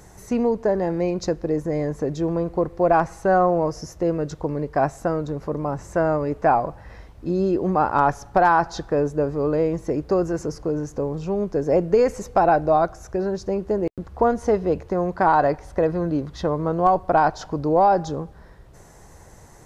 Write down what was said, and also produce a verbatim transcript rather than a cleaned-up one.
Simultaneamente, a presença de uma incorporação ao sistema de comunicação, de informação e tal, e uma, as práticas da violência e todas essas coisas estão juntas, é desses paradoxos que a gente tem que entender. Quando você vê que tem um cara que escreve um livro que chama Manual Prático do Ódio,